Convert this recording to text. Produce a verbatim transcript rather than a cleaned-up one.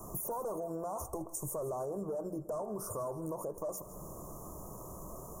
Forderung Nachdruck zu verleihen, werden die Daumenschrauben noch etwas